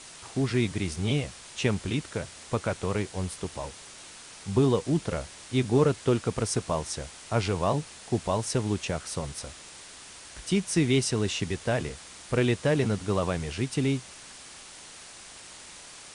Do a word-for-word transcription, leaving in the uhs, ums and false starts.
хуже и грязнее, чем плитка, по которой он ступал. Было утро, и город только просыпался, оживал, купался в лучах солнца. Птицы весело щебетали, пролетали над головами жителей,